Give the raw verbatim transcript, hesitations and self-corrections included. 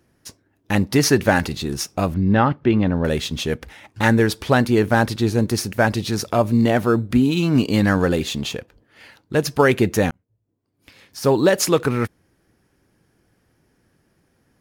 and disadvantages of not being in a relationship, and there's plenty of advantages and disadvantages of never being in a relationship. Let's break it down. So let's look at it.